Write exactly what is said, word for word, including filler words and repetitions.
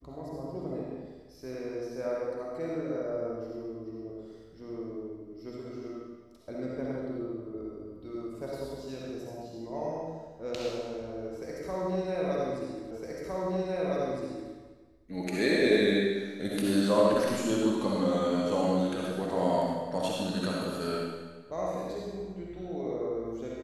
Commence ma journée. C'est avec laquelle euh, je, je, je, je, je, elle me permet de, de faire sortir des sentiments. Euh, c'est extraordinaire la musique. C'est extraordinaire la musique. Ok, et, et genre, qu'est-ce que tu écoutes comme euh, genre musique? C'est quoi ton, ton type musical préféré? Bah, en fait, j'écoute plutôt. Euh,